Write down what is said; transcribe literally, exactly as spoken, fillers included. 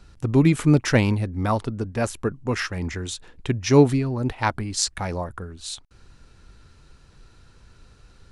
The booty from the train had melted the desperate bushrangers to jovial and happy skylarkers.